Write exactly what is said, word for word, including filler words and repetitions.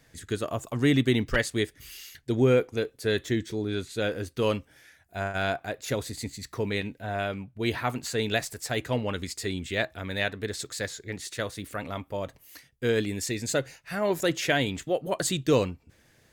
because I've, I've really been impressed with the work that uh, Tuchel has uh, has done uh, at Chelsea since he's come in. Um, we haven't seen Leicester take on one of his teams yet. I mean, they had a bit of success against Chelsea, Frank Lampard, early in the season. So how have they changed? What what has he done?